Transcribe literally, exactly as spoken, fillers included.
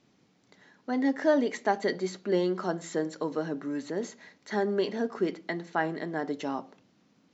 When her colleagues started displaying concerns over her bruises, Tan made her quit and find another job.